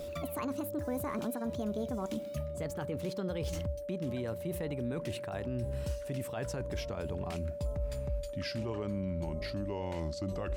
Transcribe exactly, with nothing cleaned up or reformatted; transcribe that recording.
ist zu einer festen Größe an unserem P M G geworden. Selbst nach dem Pflichtunterricht bieten wir vielfältige Möglichkeiten für die Freizeitgestaltung an. Die Schülerinnen und Schüler sind da